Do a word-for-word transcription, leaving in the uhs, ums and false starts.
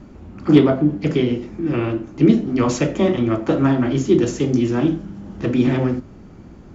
Okay, but okay, uh, that means your second and your third line, right? Is it the same design, the behind one?